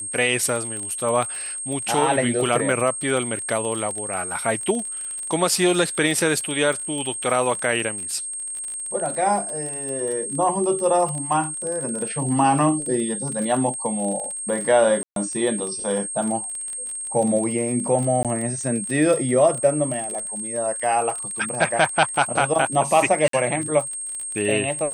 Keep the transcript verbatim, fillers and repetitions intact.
empresas, me gustaba mucho Ah, el la vincularme industria. rápido al mercado laboral. Ajá, ¿y tú? ¿Cómo ha sido la experiencia de estudiar tu doctorado acá, Iramis? Bueno, acá eh, no es un doctorado, es un máster en Derechos Humanos y entonces teníamos como beca de sí, entonces estamos como bien cómodos en ese sentido y yo adaptándome a la comida de acá, a las costumbres de acá. A nosotros nos Sí, pasa que, por ejemplo, en sí. estos